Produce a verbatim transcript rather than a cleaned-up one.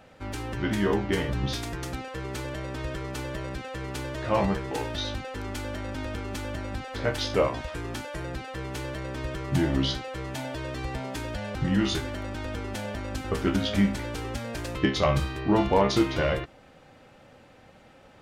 video games, comic books, tech stuff, news, music. If it is geek, it's on Robots Attack.